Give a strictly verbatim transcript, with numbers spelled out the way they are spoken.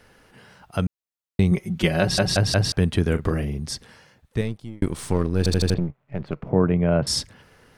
Amazing guests into their brains. Thank you for listening and supporting us.